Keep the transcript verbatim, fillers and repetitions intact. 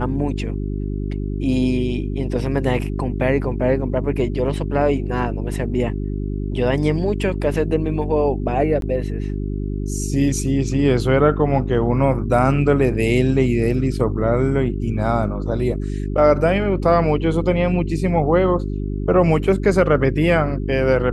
mucho. Y, y entonces me tenía que comprar y comprar y comprar porque yo lo soplaba y nada, no me servía. Yo dañé muchos cassettes del mismo juego varias veces. Sí, sí, sí, eso era como que uno dándole, dele y dele y soplarlo y, y nada, no salía. La verdad a mí me gustaba mucho, eso tenía muchísimos juegos, pero muchos que se repetían, que de